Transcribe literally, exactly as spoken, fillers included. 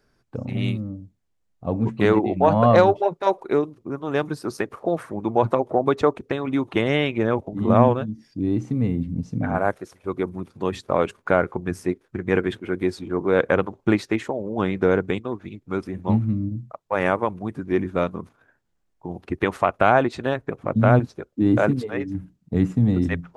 Sim, Então, alguns porque o poderes Mortal, é o novos. Mortal, eu, eu não lembro se eu sempre confundo. O Mortal Kombat é o que tem o Liu Kang, né? O Kung Lao, né? Isso, esse mesmo, esse mesmo. Caraca, esse jogo é muito nostálgico, cara. Comecei, primeira vez que eu joguei esse jogo é- era no PlayStation um ainda, eu era bem novinho com meus irmãos. Uhum. Apanhava muito deles lá no. Com, que tem o Fatality, né? Tem o Fatality, Isso, tem o esse Fatality, não é isso? mesmo, esse Eu sempre mesmo.